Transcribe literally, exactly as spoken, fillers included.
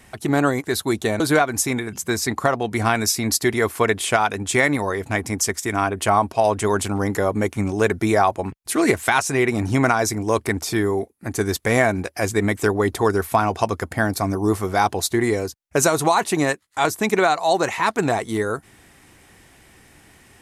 documentary this weekend. Those who haven't seen it, it's this incredible behind-the-scenes studio footage shot in January of nineteen sixty-nine of John, Paul, George, and Ringo making the Let It Be album. It's really a fascinating and humanizing look into, into this band as they make their way toward their final public appearance on the roof of Apple Studios. As I was watching it, I was thinking about all that happened that year.